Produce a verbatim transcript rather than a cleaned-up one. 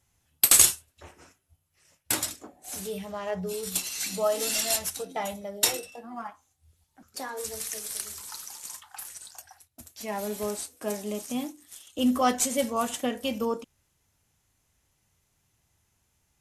ये हमारा दूध बॉईल होने में इसको टाइम लगेगा, इस तक हम चावल रोस्ट कर चावल वॉश कर लेते हैं। इनको अच्छे से वॉश करके दो